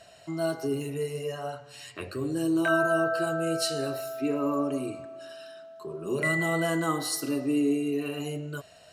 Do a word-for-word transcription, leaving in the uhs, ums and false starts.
Andate via e con le loro camicie a fiori colorano le nostre vie.